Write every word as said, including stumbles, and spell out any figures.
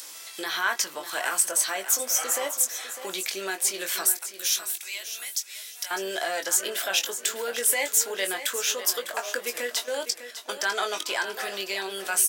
Eine harte Woche. Erst das Heizungsgesetz, wo die Klimaziele fast geschafft werden mit. Dann äh, das Infrastrukturgesetz, wo der Naturschutz rückabgewickelt wird. Und dann auch noch die Ankündigung, was